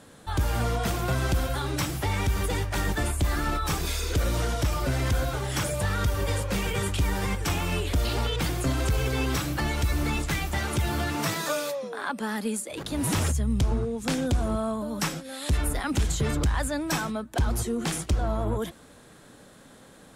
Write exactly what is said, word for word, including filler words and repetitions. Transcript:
My body's aching, system overload. Temperatures rising, I'm about to explode.